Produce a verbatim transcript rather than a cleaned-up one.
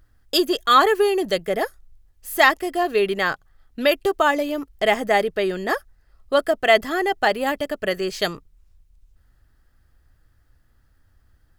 ఇది ఆరవేణు దగ్గర శాఖగా వీడిన మెట్టుపాళయం రహదారిపై ఉన్న ఒక ప్రధాన పర్యాటక ప్రదేశం.